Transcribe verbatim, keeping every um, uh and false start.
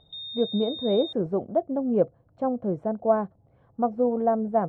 Việc miễn thuế sử dụng đất nông nghiệp trong thời gian qua, mặc dù làm giảm